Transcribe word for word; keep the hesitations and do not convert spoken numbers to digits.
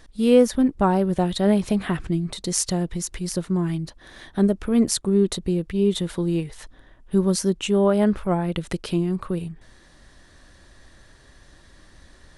Years went by without anything happening to disturb his peace of mind, and the prince grew to be a beautiful youth, who was the joy and pride of the king and queen.